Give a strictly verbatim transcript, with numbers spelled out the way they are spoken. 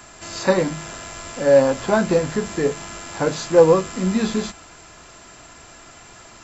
same uh, twenty and fifty hertz level induces